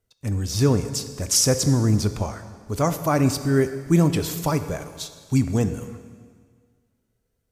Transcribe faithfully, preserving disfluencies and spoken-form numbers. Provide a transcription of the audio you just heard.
and resilience that sets Marines apart. With our fighting spirit, we don't just fight battles, we win them.